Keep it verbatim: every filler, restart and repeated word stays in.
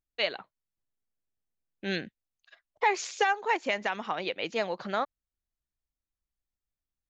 对了，嗯，但是三块钱咱们好像也没见过，可能